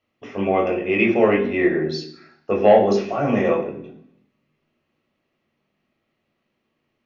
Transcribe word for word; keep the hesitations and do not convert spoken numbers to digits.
For more than eighty-four years, the vault was finally opened.